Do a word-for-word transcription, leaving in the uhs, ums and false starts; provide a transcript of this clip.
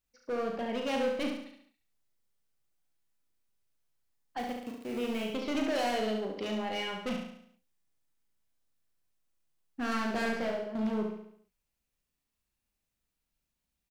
इसको तहरी क्या बोलते हैं? अच्छा खिचड़ी नहीं, खिचड़ी तो यार अलग होती है हमारे यहाँ पे। हाँ दाल चावल हम लोग।